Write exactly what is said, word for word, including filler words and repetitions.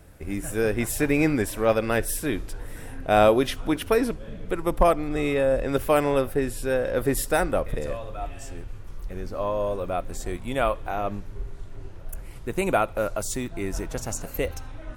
He's uh, he's sitting in this rather nice suit, uh, which which plays a bit of a part in the uh, in the final of his uh, of his stand-up here. It's all about the suit. It is all about the suit. You know, um, the thing about a, a suit is it just has to fit.